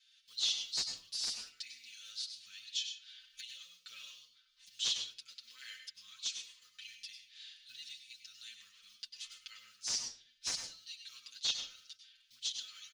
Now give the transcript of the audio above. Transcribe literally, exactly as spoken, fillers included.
When she was about seventeen years of age, a young girl whom she had admired much for her beauty, living in the neighborhood of her parents, suddenly got a child, which died